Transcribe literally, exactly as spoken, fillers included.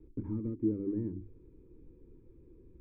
But how about the other man?